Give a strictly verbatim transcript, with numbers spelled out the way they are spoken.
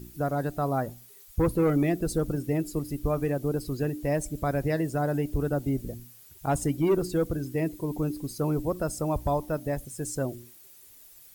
da Rádio Atalaia. Posteriormente, o senhor presidente solicitou a vereadora Suzane Teske para realizar a leitura da Bíblia. A seguir, o senhor presidente colocou em discussão e votação a pauta desta sessão.